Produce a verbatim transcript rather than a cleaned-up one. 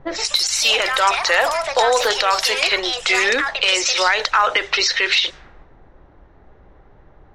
to see a doctor, all the doctor can do is write out a prescription.